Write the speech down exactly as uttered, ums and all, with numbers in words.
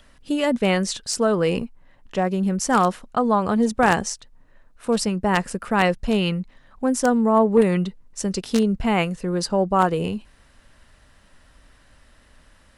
He advanced slowly, dragging himself along on his breast, forcing back the cry of pain when some raw wound sent a keen pang through his whole body.